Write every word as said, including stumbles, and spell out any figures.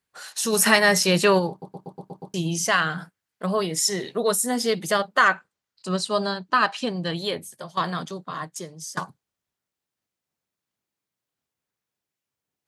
蔬菜那些就洗一下，然后也是，如果是那些比较大，怎么说呢，大片的叶子的话，那我就把它剪小。